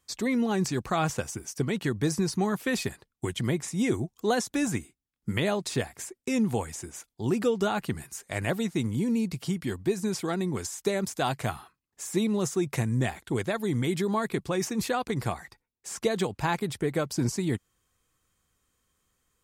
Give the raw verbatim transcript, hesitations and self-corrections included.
streamlines your processes to make your business more efficient, which makes you less busy. Mail checks, invoices, legal documents, and everything you need to keep your business running with Stamps dot com. Seamlessly connect with every major marketplace and shopping cart. Schedule package pickups and see your